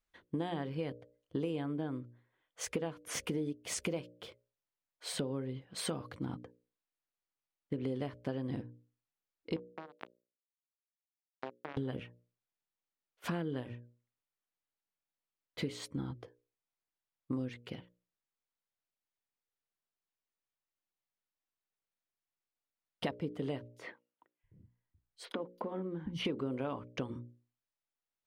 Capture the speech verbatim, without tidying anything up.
Närhet, leenden, skratt, skrik, skräck, sorg, saknad. Det blir lättare nu. Faller. Faller. Tystnad. Mörker. Kapitel ett. Stockholm tjugohundraarton.